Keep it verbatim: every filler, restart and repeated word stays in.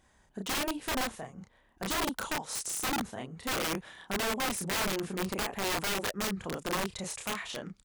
A journey for nothing. A journey costs something, too, and there are ways waiting for me to get her a velvet mantle of the latest fashion.